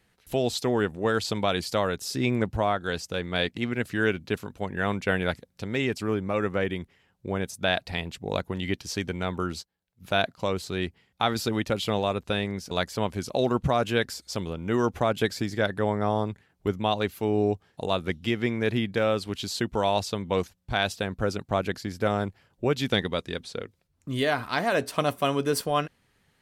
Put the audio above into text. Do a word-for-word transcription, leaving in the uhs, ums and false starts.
full story of where somebody started, seeing the progress they make, even if you're at a different point in your own journey. Like, to me, it's really motivating when it's that tangible, like when you get to see the numbers that closely. Obviously, we touched on a lot of things, like some of his older projects, some of the newer projects he's got going on with Motley Fool, a lot of the giving that he does, which is super awesome, both past and present projects he's done. What'd you think about the episode? Yeah, I had a ton of fun with this one.